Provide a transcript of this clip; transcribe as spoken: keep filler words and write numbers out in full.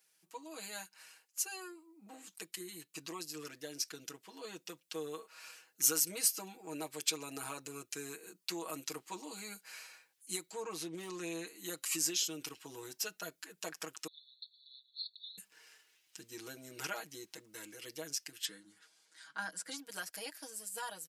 Антропологія – це був такий підрозділ радянської антропології, тобто за змістом вона почала нагадувати ту антропологію, яку розуміли як фізичну антропологію. Це так, так трактували тоді в Ленінграді і так далі, радянські вчені. А скажіть, будь ласка, як зараз